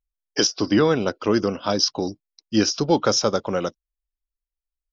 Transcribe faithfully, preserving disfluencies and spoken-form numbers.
Estudió en la Croydon High School y estuvo casada con el actor.